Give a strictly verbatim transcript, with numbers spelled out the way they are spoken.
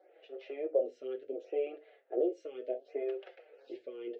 tube on the side of the machine, and inside that tube you find